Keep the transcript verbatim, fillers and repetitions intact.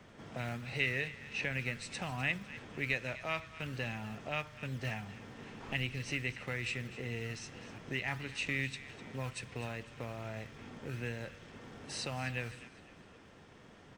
Um, here, shown against time, we get that up and down, up and down. And you can see the equation is the amplitude multiplied by the sine of